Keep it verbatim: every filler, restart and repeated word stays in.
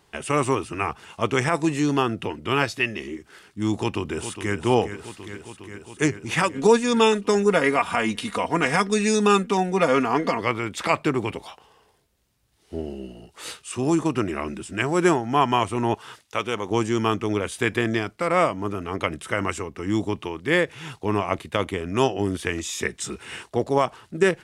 そりゃそうですな。あとひゃくじゅうまんトンどないしてんねんいうことですけど、えひゃくごじゅうまんトンぐらいが廃棄か、ほなひゃくじゅうまんトンぐらいを何かの形で使ってることか。おそういうことになるんですね。これでもまあまあその例えばごじゅうまんトンぐらい捨ててんねやったらまだ何かに使いましょうということで、この秋田県の温泉施設、ここはで